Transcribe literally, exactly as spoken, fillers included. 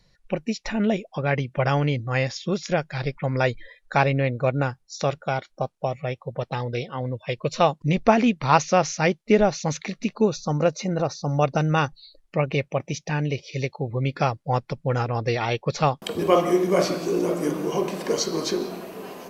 प्रतिष्ठानलाई अगाडि बढाउने नयाँ सोच र कार्यक्रमलाई कार्यान्वयन गर्न सरकार तत्पर रहेको बताउँदै आउनु भएको छ। नेपाली भाषा साहित्य र संस्कृतिको संरक्षण र सम्वर्धनमा प्रज्ञा प्रतिष्ठानले खेलेको भूमिका महत्त्वपूर्ण रहँदै आएको छ। नेपालको आदिवासी जनजातिहरूको हक हितका संरक्षण